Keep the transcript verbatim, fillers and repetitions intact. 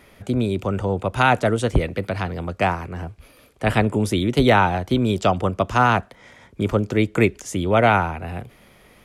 ที่มีพลโทประภาสจารุเสถียรเป็นประธานกรรมการนะครับธนาคารกรุงศรีอยุธยาที่มีจอมพลประภาสมีพลตรีกฤษศรีวรานะฮะ